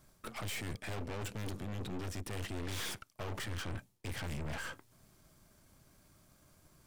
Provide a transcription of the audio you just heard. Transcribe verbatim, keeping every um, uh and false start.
als je heel boos bent op iemand omdat hij tegen je ligt, ook zeggen, ik ga hier weg.